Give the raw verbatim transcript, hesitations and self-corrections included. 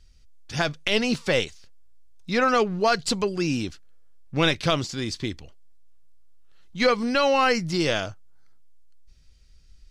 have any faith. You don't know what to believe when it comes to these people. You have no idea